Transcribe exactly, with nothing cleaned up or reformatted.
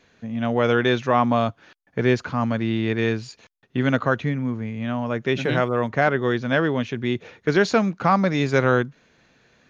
You know, whether it is drama, it is comedy, it is even a cartoon movie. You know, like they should mm-hmm. have their own categories, and everyone should be, because there's some comedies that are